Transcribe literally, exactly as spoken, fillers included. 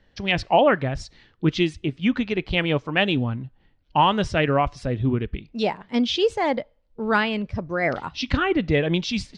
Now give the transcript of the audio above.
we ask all our guests, which is if you could get a cameo from anyone on the site or off the site, who would it be? Yeah. And she said Ryan Cabrera. She kind of did. I mean, she's